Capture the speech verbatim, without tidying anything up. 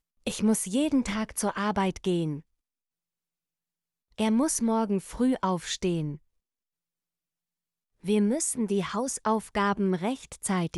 Ich muss jeden Tag zur Arbeit gehen. Er muss morgen früh aufstehen. Wir müssen die Hausaufgaben rechtzeitig